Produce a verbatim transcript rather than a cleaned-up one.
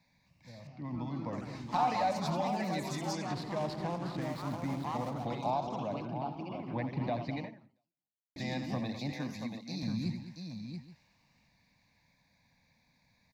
Doing balloon party. Howdy, I was wondering if you would discuss conversations being quote-unquote off the record when conducting an interview. Stand from an interviewee